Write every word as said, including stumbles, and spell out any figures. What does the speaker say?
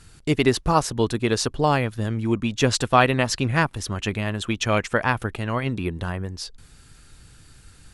If it is possible to get a supply of them, you would be justified in asking half as much again as we charge for African or Indian diamonds.